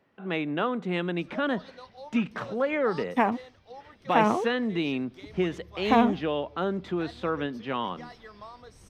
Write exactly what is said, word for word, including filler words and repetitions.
made known to him, and he kind of declared it How? by How? sending his angel How? unto his servant John.